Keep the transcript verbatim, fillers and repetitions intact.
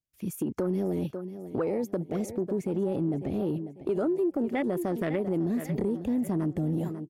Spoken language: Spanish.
Cecito en L A. Where's the best pupusería in the Bay? ¿Y dónde encontrar la salsa verde más rica en San Antonio?